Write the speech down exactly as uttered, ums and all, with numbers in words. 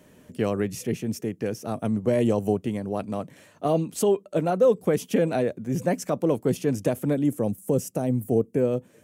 your registration status, I mean, where you're voting and whatnot. Um, so another question, I, this next couple of questions, definitely from first-time voter